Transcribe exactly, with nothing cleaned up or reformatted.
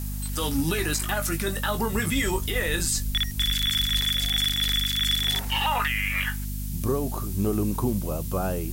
The latest African album review is Loading. Broke Nolumkumbwa by